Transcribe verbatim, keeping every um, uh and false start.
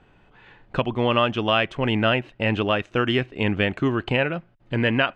Couple going on July twenty-ninth and July thirtieth in Vancouver, Canada. And then not